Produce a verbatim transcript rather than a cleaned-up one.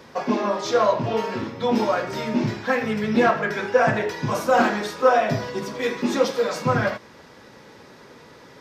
Помолчал, помню, думал один. Они меня пропитали, поставили в стае. И теперь все, что я знаю,